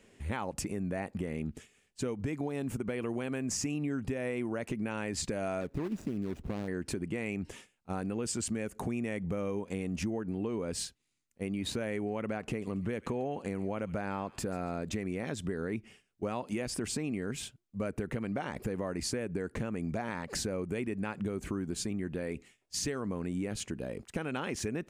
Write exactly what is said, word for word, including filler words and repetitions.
out in that game. So big win for the Baylor women. Senior Day recognized uh, three seniors prior to the game, uh, Nalissa Smith, Queen Egbo, and Jordan Lewis. And you say, well, what about Caitlin Bickle and what about uh, Jamie Asbury? Well, yes, they're seniors, but they're coming back. They've already said they're coming back, so they did not go through the Senior Day ceremony yesterday. It's kind of nice, isn't it?